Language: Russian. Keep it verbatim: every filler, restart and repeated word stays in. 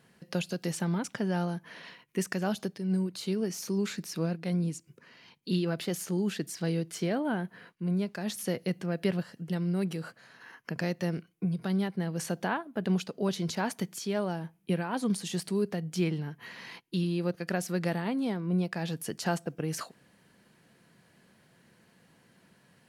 То, что ты сама сказала, ты сказала, что ты научилась слушать свой организм. И вообще слушать свое тело, мне кажется, это, во-первых, для многих какая-то непонятная высота, потому что очень часто тело и разум существуют отдельно. И вот как раз выгорание, мне кажется, часто происходит